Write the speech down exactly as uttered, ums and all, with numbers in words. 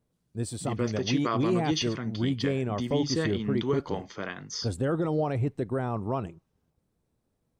This is something that we, we have to regain our focus here pretty quickly, because they're going to want to hit the ground running.